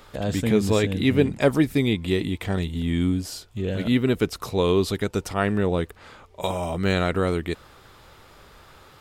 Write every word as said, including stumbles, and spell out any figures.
Yeah, because like even thing. everything you get, you kind of use. Yeah. Like even if it's clothes, like at the time you're like, oh man, I'd rather get